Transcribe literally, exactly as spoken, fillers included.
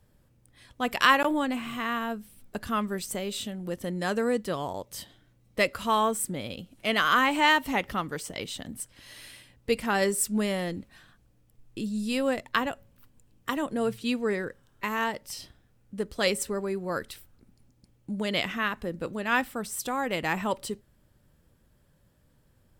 Like, I don't want to have a conversation with another adult that calls me. And I have had conversations, because when you, I don't, I don't know if you were at the place where we worked when it happened, but when I first started, I helped to